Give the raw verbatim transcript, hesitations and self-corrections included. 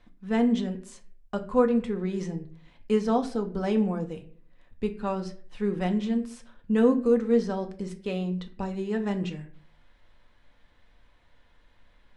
Vengeance, according to reason, is also blameworthy, because through vengeance no good result is gained by the avenger.